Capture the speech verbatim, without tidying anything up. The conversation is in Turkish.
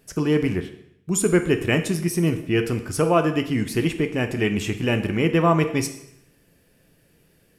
baskılayabilir. Bu sebeple trend çizgisinin fiyatın kısa vadedeki yükseliş beklentilerini şekillendirmeye devam etmesi